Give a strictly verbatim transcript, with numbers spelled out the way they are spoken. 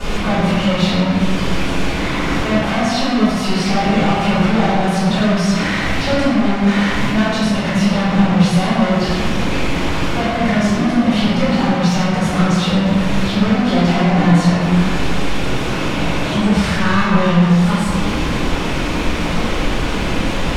Qualification. Your question moves you slightly off your pre-adolescent terms, tilting you not just because you don't understand it, but because even if you did understand this question, you wouldn't yet have an answer. Diese Frage, was